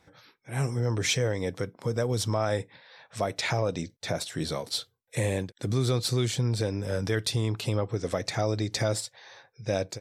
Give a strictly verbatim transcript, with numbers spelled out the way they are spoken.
I don't remember sharing it, but that was my vitality test results. And the Blue Zone Solutions and, and their team came up with a vitality test that